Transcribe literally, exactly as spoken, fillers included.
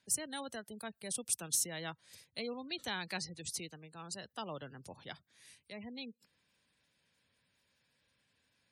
siellä neuvoteltiin kaikkea substanssia ja ei ollut mitään käsitystä siitä, mikä on se taloudellinen pohja. Ja eihän niin